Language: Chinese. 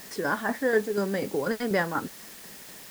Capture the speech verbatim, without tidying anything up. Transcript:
起源还是这个美国那边嘛。